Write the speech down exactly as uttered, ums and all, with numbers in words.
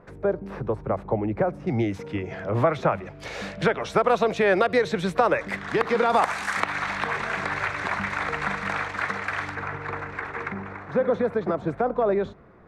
ekspert do spraw komunikacji miejskiej w Warszawie. Grzegorz, zapraszam cię na pierwszy przystanek. Wielkie brawa! Grzegorz, jesteś na przystanku, ale jeszcze...